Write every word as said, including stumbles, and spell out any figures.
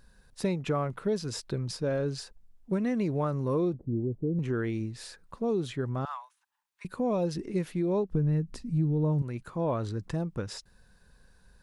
Saint John Chrysostom says, "When any one loads you with injuries, close your mouth, because if you open it, you will only cause a tempest."